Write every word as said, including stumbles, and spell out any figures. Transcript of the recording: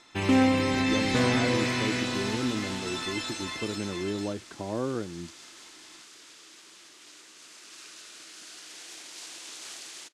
Put him in a real life car and